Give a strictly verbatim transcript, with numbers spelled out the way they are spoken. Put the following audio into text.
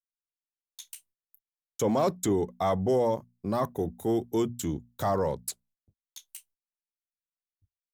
tomato abụọ n'akụkụ otu karọt.